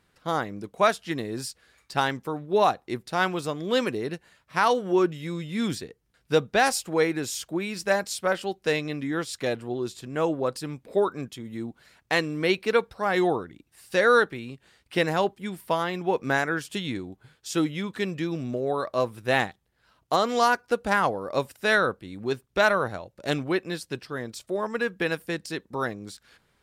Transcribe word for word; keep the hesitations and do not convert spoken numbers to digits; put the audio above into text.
time. The question is, time for what? If time was unlimited, how would you use it? The best way to squeeze that special thing into your schedule is to know what's important to you and make it a priority. Therapy can help you find what matters to you so you can do more of that. Unlock the power of therapy with BetterHelp and witness the transformative benefits it brings